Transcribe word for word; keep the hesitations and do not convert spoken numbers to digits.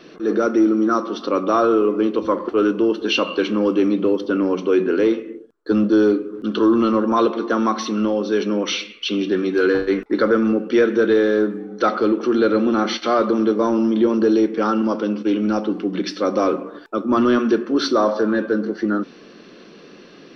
Legat de iluminatul stradal, a venit o factură de două sute șaptezeci și nouă de mii două sute nouăzeci și doi de lei, când într-o lună normală plăteam maxim nouăzeci nouăzeci și cinci de mii de lei. Adică avem o pierdere, dacă lucrurile rămân așa, de undeva un milion de lei pe an numai pentru iluminatul public stradal. Acum noi am depus la A F M pentru finanțare